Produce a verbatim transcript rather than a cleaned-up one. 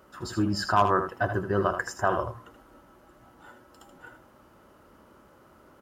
It was rediscovered at the Villa Castello.